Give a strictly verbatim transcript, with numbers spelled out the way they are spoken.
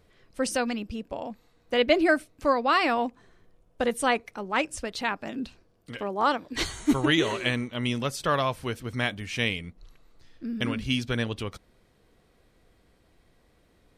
for so many people that had been here for a while, but it's like a light switch happened for a lot of them. For real. And, I mean, let's start off with, with Matt Duchene mm-hmm. and what he's been able to accomplish.